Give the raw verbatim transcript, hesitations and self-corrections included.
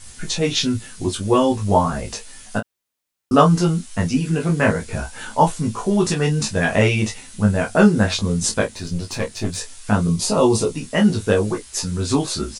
reputation was worldwide, and London and even of America often called him in to their aid when their own national inspectors and detectives found themselves at the end of their wits and resources.